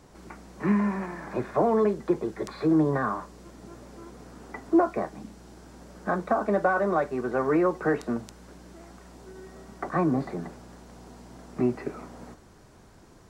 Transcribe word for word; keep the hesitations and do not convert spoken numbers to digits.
If only Dippy could see me now. Look at me. I'm talking about him like he was a real person. I miss him. Me too.